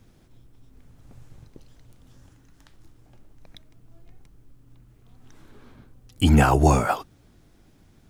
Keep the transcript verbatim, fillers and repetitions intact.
In our world,